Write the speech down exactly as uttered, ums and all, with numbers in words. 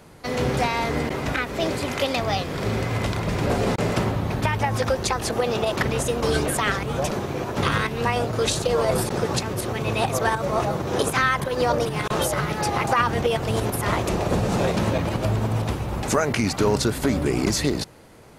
And um, I think he's going to win. Dad has a good chance of winning it because he's in the inside. And my Uncle Stu has a good chance of winning it as well, but it's hard when you're on the outside. I'd rather be on the inside. Frankie's daughter Phoebe is his.